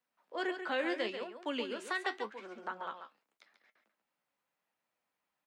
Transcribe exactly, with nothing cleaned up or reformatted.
ஒரு கழுதையும் புலியும் சண்டை போட்டு இருந்தாங்களாம்.